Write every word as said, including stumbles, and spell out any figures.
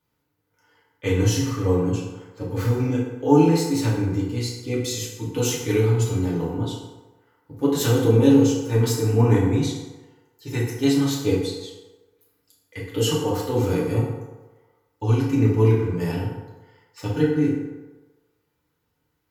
Ενώ συγχρόνως θα αποφεύγουμε όλες τις αρνητικές σκέψεις που τόσο καιρό είχαμε στο μυαλό μας, οπότε σε αυτό το μέρος θα είμαστε μόνο εμείς και οι θετικές μας σκέψεις. Εκτός από αυτό βέβαια, όλη την υπόλοιπη μέρα θα πρέπει